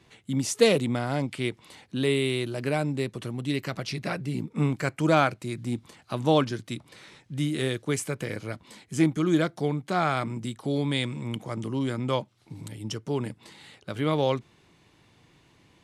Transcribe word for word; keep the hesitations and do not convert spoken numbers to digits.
i misteri, ma anche le, la grande, potremmo dire, capacità di mh, catturarti e di avvolgerti di eh, questa terra. Esempio, lui racconta di come mh, quando lui andò in Giappone la prima volta,